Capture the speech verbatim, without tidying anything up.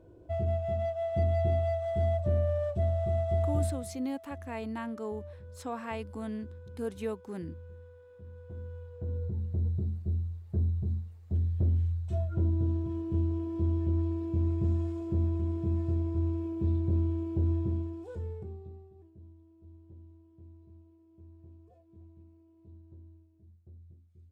खौ सौसिनो थाखाय नांगौ सहाय गुण धैर्य गुण।